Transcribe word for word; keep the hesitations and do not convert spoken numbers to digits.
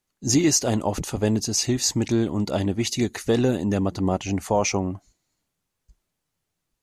Sie ist ein oft verwendetes Hilfsmittel und eine wichtige Quelle in der mathematischen Forschung.